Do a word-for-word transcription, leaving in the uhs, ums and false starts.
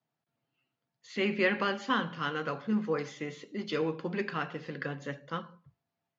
Xavier Balzan tana dawk l-invoices li ġew ippubblikati fil-gazzetta.